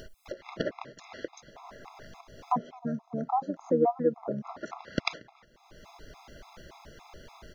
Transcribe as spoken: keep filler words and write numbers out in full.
Мне кажется, я влюблен.